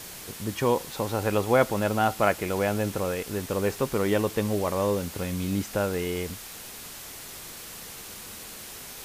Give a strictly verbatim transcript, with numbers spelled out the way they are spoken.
De hecho, o sea, se los voy a poner nada más para que lo vean dentro de, dentro de esto, pero ya lo tengo guardado dentro de mi lista de,